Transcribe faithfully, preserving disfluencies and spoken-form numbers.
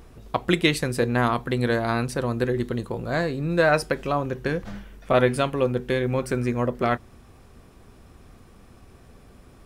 Applications என்ன அப்படிங்கிற answer வந்து ரெடி பண்ணிக்கோங்க. இந்த ஆஸ்பெக்ட்லாம் வந்துட்டு ஃபார் எக்ஸாம்பிள் வந்துட்டு ரிமோட் சென்சிங்கோட பிளாட்